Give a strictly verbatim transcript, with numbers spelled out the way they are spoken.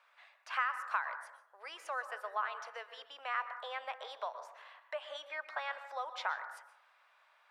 Task cards, resources aligned to the V B map and the Ables, behavior plan flowcharts.